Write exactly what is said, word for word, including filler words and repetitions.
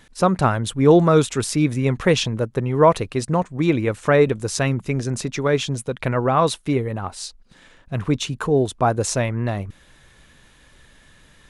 Sometimes we almost receive the impression that the neurotic is not really afraid of the same things and situations that can arouse fear in us, and which he calls by the same name.